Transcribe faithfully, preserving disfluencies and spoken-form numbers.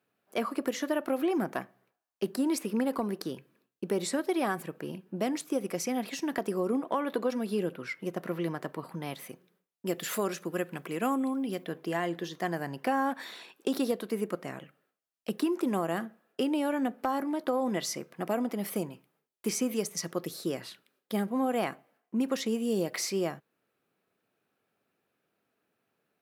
έχω και περισσότερα προβλήματα. Εκείνη η στιγμή είναι κομβική. Οι περισσότεροι άνθρωποι μπαίνουν στη διαδικασία να αρχίσουν να κατηγορούν όλο τον κόσμο γύρω τους για τα προβλήματα που έχουν έρθει. Για τους φόρους που πρέπει να πληρώνουν, για το ότι άλλοι τους ζητάνε δανεικά ή και για το οτιδήποτε άλλο. Εκείνη την ώρα είναι η ώρα να πάρουμε το ownership, να πάρουμε την ευθύνη της ίδιας της αποτυχίας και να πούμε: ωραία, μήπως η ίδια η αξία